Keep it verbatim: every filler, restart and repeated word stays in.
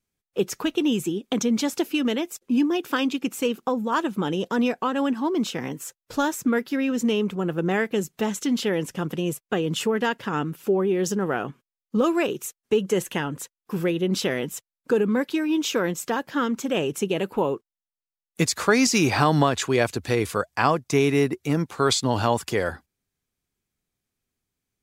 It's quick and easy, and in just a few minutes, you might find you could save a lot of money on your auto and home insurance. Plus, Mercury was named one of America's best insurance companies by Insure dot com four years in a row. Low rates, big discounts, great insurance. Go to Mercury Insurance dot com today to get a quote. It's crazy how much we have to pay for outdated, impersonal healthcare.